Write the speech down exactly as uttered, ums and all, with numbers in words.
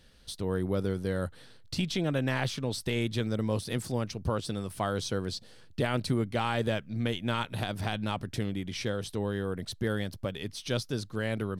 story, whether they're teaching on a national stage and they're the most influential person in the fire service, down to a guy that may not have had an opportunity to share a story or an experience, but it's just as grand or